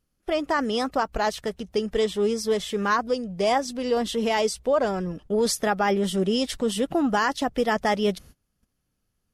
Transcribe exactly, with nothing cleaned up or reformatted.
enfrentamento à prática que tem prejuízo estimado em dez bilhões de reais por ano. Os trabalhos jurídicos de combate à pirataria de